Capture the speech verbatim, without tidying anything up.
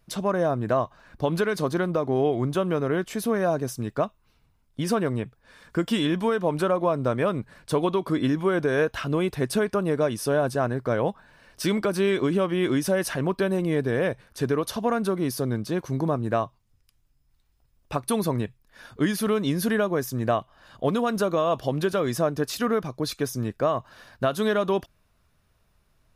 처벌해야 합니다. 범죄를 저지른다고 운전면허를 취소해야 하겠습니까? 이선영님, 극히 일부의 범죄라고 한다면 적어도 그 일부에 대해 단호히 대처했던 예가 있어야 하지 않을까요? 지금까지 의협이 의사의 잘못된 행위에 대해 제대로 처벌한 적이 있었는지 궁금합니다. 박종성님, 의술은 인술이라고 했습니다. 어느 환자가 범죄자 의사한테 치료를 받고 싶겠습니까? 나중에라도